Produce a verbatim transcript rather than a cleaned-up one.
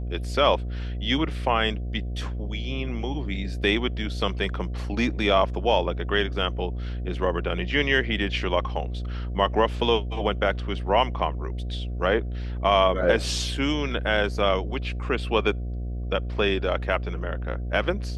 itself, you would find between movies they would do something completely off the wall. Like a great example is Robert Downey Junior He did Sherlock Holmes. Mark Ruffalo went back to his rom-com roots, right? Um, right. As soon as uh, which Chris was it that played uh, Captain America? Evans?